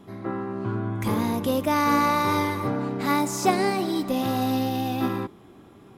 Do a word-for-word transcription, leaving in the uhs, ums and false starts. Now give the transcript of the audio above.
影がはしゃいで